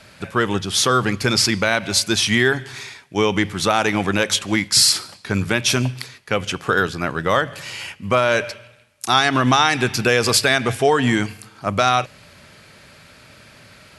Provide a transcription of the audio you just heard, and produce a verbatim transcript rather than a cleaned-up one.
The privilege of serving Tennessee Baptist this year. We'll be presiding over next week's convention. Covet your prayers in that regard. But I am reminded today as I stand before you about